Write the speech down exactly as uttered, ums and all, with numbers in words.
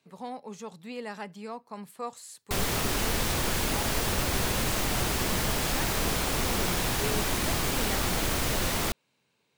Prends aujourd'hui la radio comme force pour...